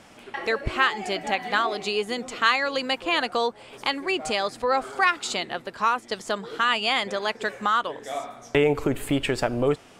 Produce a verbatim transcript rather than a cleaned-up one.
Their patented technology is entirely mechanical and retails for a fraction of the cost of some high-end electric models. They include features that most